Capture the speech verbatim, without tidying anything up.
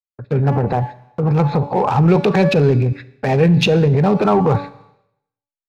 चलना पड़ता है। तो मतलब सबको हम लोग तो खैर चल लेंगे, पेरेंट्स चल लेंगे ना उत्तराउट बस।